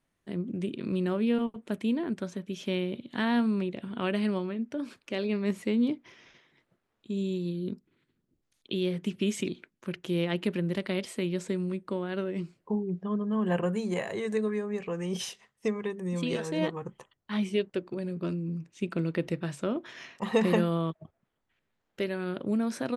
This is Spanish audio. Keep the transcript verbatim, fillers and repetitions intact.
eh, di- mi novio patina, entonces dije, ah, mira, ahora es el momento que alguien me enseñe y, y es difícil porque hay que aprender a caerse y yo soy muy cobarde. Uy, no, no, no, la rodilla. Yo tengo miedo a mi rodilla. Siempre he tenido Sí, o miedo de esa sea, parte. ay, cierto, bueno, con, sí, con lo que te pasó, pero, pero uno usa